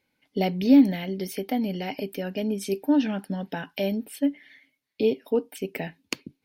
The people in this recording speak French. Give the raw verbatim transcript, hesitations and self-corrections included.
La biennale de cette année-là était organisée conjointement par Hentz et Rotzecker.